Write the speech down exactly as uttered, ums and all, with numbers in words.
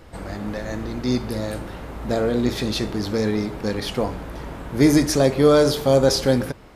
And, and indeed, uh, the relationship is very, very strong. Visits like yours further strengthen